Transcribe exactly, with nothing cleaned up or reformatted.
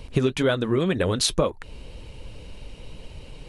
He looked around the room and no one spoke.